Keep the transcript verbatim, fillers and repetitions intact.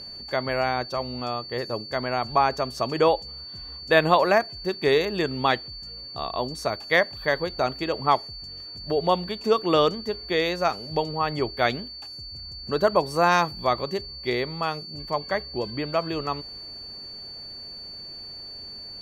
camera trong cái hệ thống camera ba trăm sáu mươi độ. Đèn hậu led thiết kế liền mạch, ống xả kép, khe khuếch tán khí động học. Bộ mâm kích thước lớn, thiết kế dạng bông hoa nhiều cánh. Nội thất bọc da và có thiết kế mang phong cách của B M W năm